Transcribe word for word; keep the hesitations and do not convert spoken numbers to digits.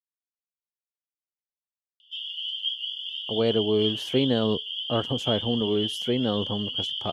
Away to Wolves, three nil, or sorry, at home to Wolves, three nil at home to Crystal Palace.